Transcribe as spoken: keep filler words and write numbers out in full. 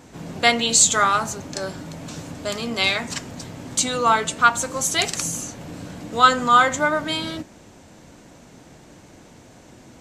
bendy straws with the bending there, two large popsicle sticks, one large rubber band,